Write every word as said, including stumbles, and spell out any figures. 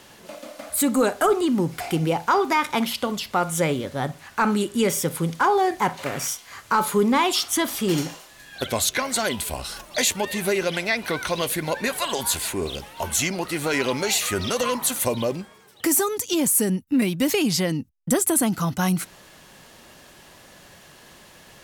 Sogar ohne Muck gehen wir alltag eine Stunde spazieren. Und wir essen von allen etwas. Und von nicht zu viel. Das ist ganz einfach. Ich motiviere meinen Enkel, kann er für mit mir verloren zu fahren. Und sie motivieren mich, für nicht zu fummen. Gesund essen, mehr bewegen. Das ist eine Kampagne.